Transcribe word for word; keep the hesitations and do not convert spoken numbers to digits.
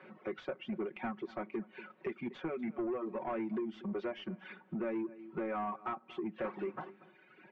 exceptionally good at counter-attacking. If you turn the ball over, that is lose some possession, they they are absolutely deadly.